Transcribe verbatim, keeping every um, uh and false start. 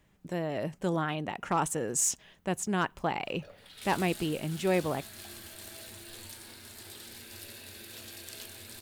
the the line that crosses. That's not play. That might be enjoyable.